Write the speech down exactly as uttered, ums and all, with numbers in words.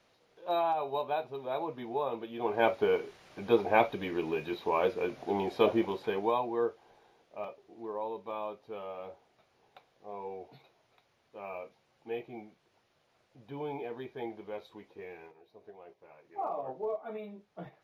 Uh, well, that's, that would be one, but you don't have to, it doesn't have to be religious-wise. I, I mean, some people say, well, we're, uh, we're all about, uh, oh, uh, making, doing everything the best we can, or something like that. You know? Oh, well, I mean,